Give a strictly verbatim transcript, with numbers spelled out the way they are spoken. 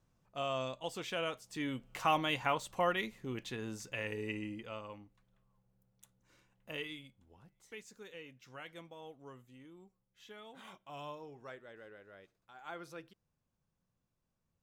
Uh, also, shout outs to Kame House Party, which is a um, a what? Basically a Dragon Ball review show. Oh, right, right, right, right, right. I, I was like,